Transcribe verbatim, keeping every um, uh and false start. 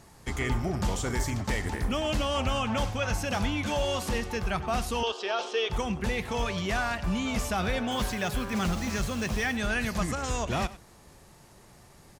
Que el mundo se desintegre. No, no, no, no puede ser, amigos. Este traspaso se hace complejo y ya ni sabemos si las últimas noticias son de este año o del año pasado. Claro.